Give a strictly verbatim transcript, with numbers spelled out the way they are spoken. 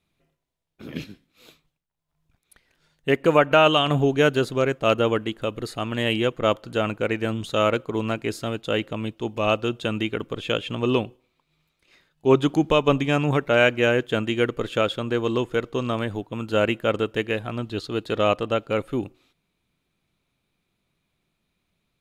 एक वड्डा ऐलान हो गया जिस बारे ताज़ा वड्डी खबर सामने आई है। प्राप्त जानकारी के अनुसार कोरोना केसां विच आई कमी तो बाद चंडीगढ़ प्रशासन वल्लों कुछ कुछ पाबंदियां नूं हटाया गया है। चंडीगढ़ प्रशासन के वल्लों फिर तो नवे हुक्म जारी कर दिते गए हैं, जिस विच रात का करफ्यू